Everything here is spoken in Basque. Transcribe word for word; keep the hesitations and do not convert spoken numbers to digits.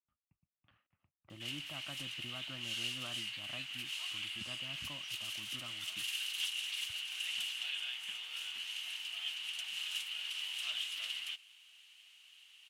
Telebista kate pribatuen ereduari jarraiki, publizitate asko eta kultura gutxi.